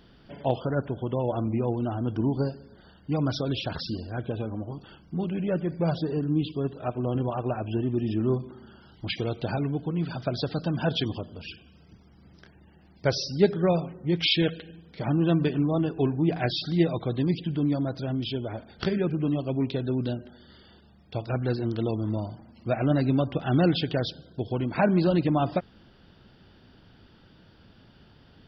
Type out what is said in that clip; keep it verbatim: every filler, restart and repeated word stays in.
آخرت و خدا و انبیا و اینا همه دروغه یا مسائل شخصیه. هر کسی که میخواد مدیریت یک بحث علمی است، باید عقلانی با عقل ابزاری بری جلو مشکلات حل بکنی. فلسفت هم هر چی میخواد باشه. پس یک راه، یک شق که هنوزم به عنوان الگوی اصلی آکادمیک تو دنیا مطرح میشه و خیلی ها تو دنیا قبول کرده بودن تا قبل از انقلاب ما و الان اگه ما تو عمل شکست بخوریم هر میزانی که موفق